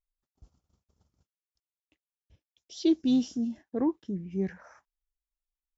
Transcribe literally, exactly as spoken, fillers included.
все песни руки вверх